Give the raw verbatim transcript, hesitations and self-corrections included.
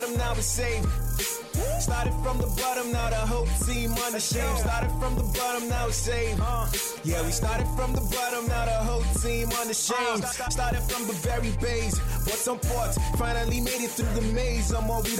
Now we saved. Started from the bottom, now the whole team unashamed. Started from the bottom, now we saved. Yeah, we started from the bottom, now the whole team unashamed. Started from the very base, what's on ports? Finally made it through the maze. I'm all we